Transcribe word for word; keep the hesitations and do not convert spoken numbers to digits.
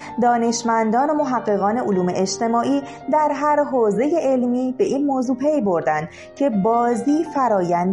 دانشمندان و محققان علوم اجتماعی در هر حوزه علمی به این موضوع پی بردند که بازی فرایند